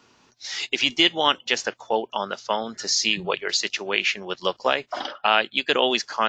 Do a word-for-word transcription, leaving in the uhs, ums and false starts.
If you did want just a quote on the phone to see what your situation would look like, uh, you could always contact